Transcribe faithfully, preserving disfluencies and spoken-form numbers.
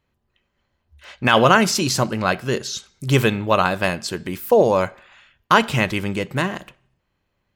Now, when I see something like this, given what I've answered before, I can't even get mad.